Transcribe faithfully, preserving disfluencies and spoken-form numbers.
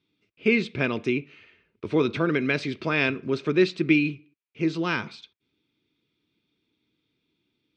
His penalty before the tournament, Messi's plan was for this to be his last.